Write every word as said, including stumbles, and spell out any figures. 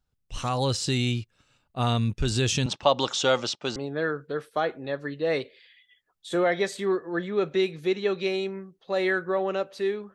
policy um, positions, public service positions. I mean, they're they're fighting every day. So I guess you were were you a big video game player growing up too?